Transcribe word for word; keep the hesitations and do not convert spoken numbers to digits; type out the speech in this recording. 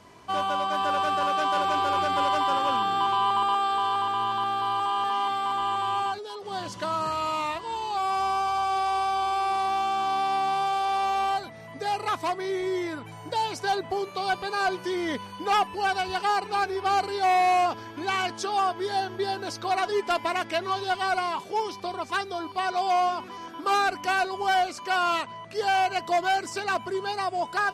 Cántalo, cántalo, cántalo, cántalo, cántalo, cántalo, cántalo. ¡Gol del Huesca! ¡Gol de Rafa Mir! Desde el punto de penalti, no puede llegar Dani Barrio, la echó bien, bien escoradita para que no llegara, justo rozando el palo, marca el Huesca, quiere comerse la primera bocada.